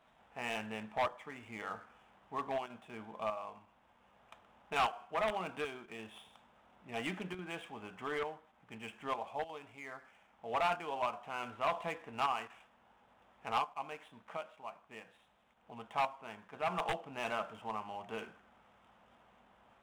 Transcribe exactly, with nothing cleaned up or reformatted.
And in part three here, we're going to, um, now what I want to do is, you know, you can do this with a drill. You can just drill a hole in here. But what I do a lot of times is I'll take the knife and I'll, I'll make some cuts like this on the top thing, because I'm going to open that up is what I'm going to do.